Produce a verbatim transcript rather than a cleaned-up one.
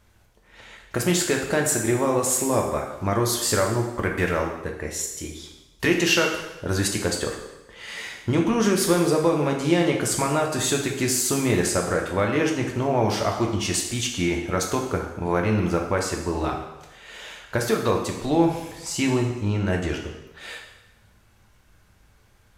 Космическая ткань согревала слабо, мороз все равно пробирал до костей. Третий шаг – развести костер. Неуклюжие в своем забавном одеянии космонавты все-таки сумели собрать валежник, но уж охотничьи спички и растопка в аварийном запасе была. Костер дал тепло, силы и надежду.